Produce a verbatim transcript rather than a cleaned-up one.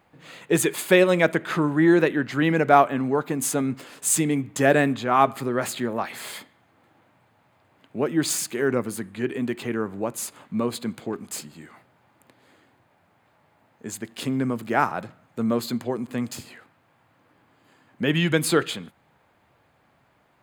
Is it failing at the career that you're dreaming about and working some seeming dead-end job for the rest of your life? What you're scared of is a good indicator of what's most important to you. Is the kingdom of God the most important thing to you? Maybe you've been searching.